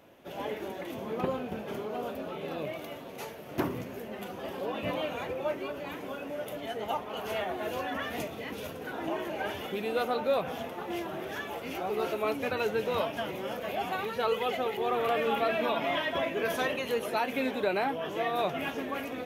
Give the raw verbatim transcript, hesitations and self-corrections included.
ফিরিজা সালগো সালগো তো মাছ কাটা লাগছে গো বিশাল বড় বড় বড় মাছ গো এটা চার কেজি চার কেজি দুটা না ও